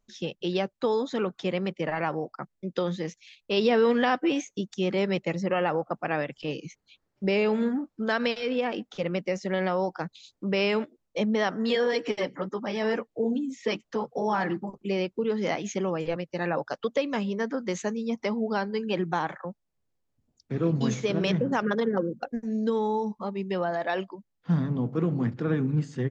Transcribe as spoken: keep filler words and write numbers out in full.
dije, ella todo se lo quiere meter a la boca. Entonces, ella ve un lápiz y quiere metérselo a la boca para ver qué es. Ve un- una media y quiere metérselo en la boca. Ve, un- eh, me da miedo de que de pronto vaya a ver un insecto o algo, le dé curiosidad y se lo vaya a meter a la boca. ¿Tú te imaginas donde esa niña esté jugando en el barro Pero y se mete muéstrale, esa mano en la boca? No, a mí me va a dar algo. ah, no, pero muéstrale un insecto.